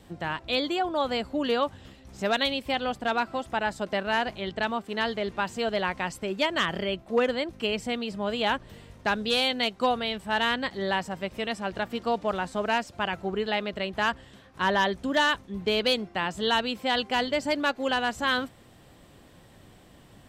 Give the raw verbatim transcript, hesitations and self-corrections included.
El día uno de julio se van a iniciar los trabajos para soterrar el tramo final del Paseo de la Castellana. Recuerden que ese mismo día también comenzarán las afecciones al tráfico por las obras para cubrir la eme treinta a la altura de Ventas. La vicealcaldesa Inmaculada Sanz